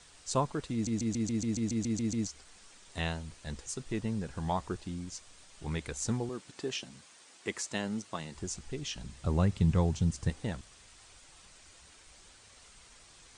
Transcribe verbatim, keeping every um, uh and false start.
Socrates, and, anticipating that Hermocrates will make a similar petition, extends by anticipation a like indulgence to him.